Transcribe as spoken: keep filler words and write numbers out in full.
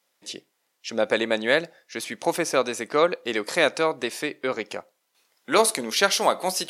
Je m'appelle Emmanuel, je suis professeur des écoles et le créateur d'Effet Eureka. Lorsque nous cherchons à constituer